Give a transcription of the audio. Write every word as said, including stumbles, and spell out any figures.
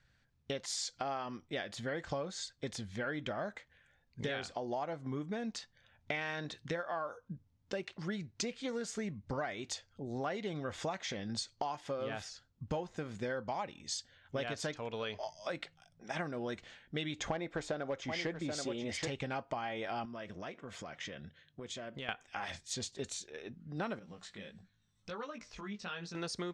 It's um yeah, it's very close. It's very dark. There's yeah. a lot of movement, and there are like ridiculously bright lighting reflections off of yes. both of their bodies. Like yes, it's like totally like I don't know, like maybe twenty percent of what you should be seeing is should... taken up by um like light reflection, which I, yeah, I, it's just it's it, none of it looks good. There were like three times in this movie